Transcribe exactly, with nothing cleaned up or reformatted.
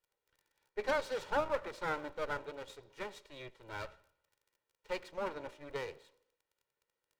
Because this homework assignment that I'm going to suggest to you tonight takes more than a few days.